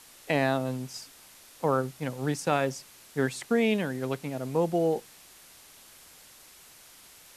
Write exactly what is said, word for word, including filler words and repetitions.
and or you know resize your screen, or you're looking at a mobile